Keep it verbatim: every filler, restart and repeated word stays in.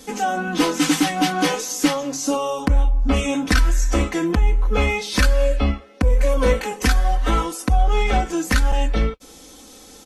Done just sing this song, so wrap me in plastic and make me shine. We can make a dollhouse, follow your design.